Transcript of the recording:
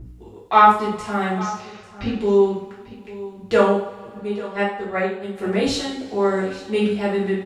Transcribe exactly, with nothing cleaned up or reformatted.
oftentimes people don't maybe don't have the right information or maybe haven't been